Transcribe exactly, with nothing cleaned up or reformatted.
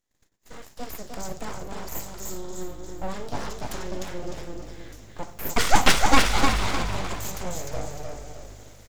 So that was the one